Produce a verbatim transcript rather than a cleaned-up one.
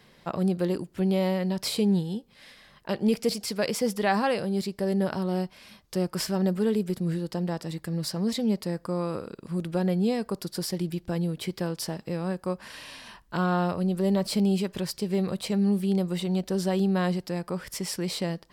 A oni byli úplně nadšení. A někteří třeba i se zdráhali, oni říkali, no ale to jako se vám nebude líbit, můžu to tam dát. A říkám, no samozřejmě, to jako hudba není jako to, co se líbí paní učitelce, jo, jako a oni byli nadšení, že prostě vím, o čem mluví, nebo že mě to zajímá, že to jako chci slyšet.